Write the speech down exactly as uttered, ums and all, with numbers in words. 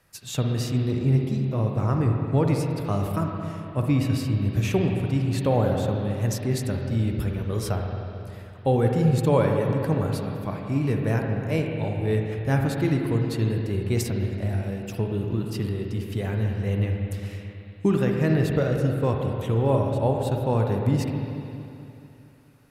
som med sin energi og varme hurtigt træder frem og viser sin passion for de historier, som hans gæster de bringer med sig. Og de historier, ja, de kommer altså fra hele verden af, og øh, der er forskellige grunde til, at øh, gæsterne er øh, trukket ud til øh, de fjerne lande. Ulrik han spørger altid for at blive klogere, og så for at øh, vi skal